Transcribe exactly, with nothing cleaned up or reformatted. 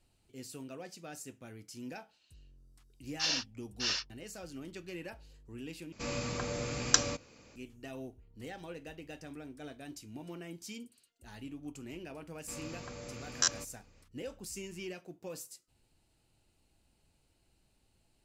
Esonga lwaki ba separatinga lyali dogo. Naye sawa zino wenjogerera relation geddawo. Naye amawole gadde gatambula ngalaga nti Momo nineteen ali lubuto naye nga abantu abasinga tebakakasa. Naye okusinziira ku post